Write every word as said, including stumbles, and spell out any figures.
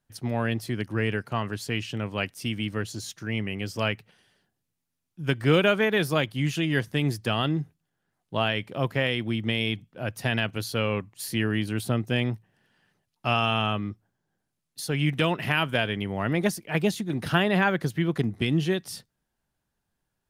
it's more into the greater conversation of like T V versus streaming, is like the good of it is like usually your thing's done. Like, okay, we made a ten episode series or something. Um, so you don't have that anymore. I mean, I guess, I guess you can kind of have it because people can binge it.